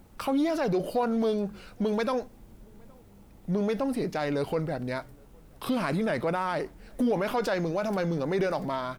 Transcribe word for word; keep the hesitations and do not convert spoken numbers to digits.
เขาเหี้ยใส่ทุกคนมึงมึงไม่ต้องมึงไม่ต้องเสียใจเลยคนแบบเนี้ยคือหาที่ไหนก็ได้กูไม่เข้าใจมึงว่าทำไมมึงไม่เดินออกมา